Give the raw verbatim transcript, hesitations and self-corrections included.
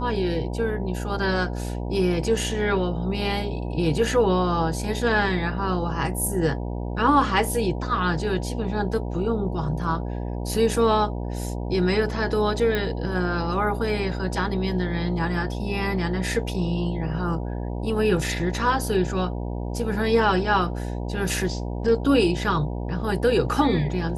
话，也就是你说的，也就是我旁边，也就是我先生，然后我孩子，然后孩子一大了，就基本上都不用管他，所以说也没有太多，就是呃，偶尔会和家里面的人聊聊天，聊聊视频，然后因为有时差，所以说基本上要要就是时都对上，然后都有空这样子。